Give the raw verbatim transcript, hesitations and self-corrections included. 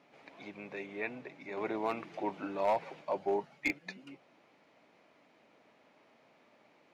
In the end, everyone could laugh about it.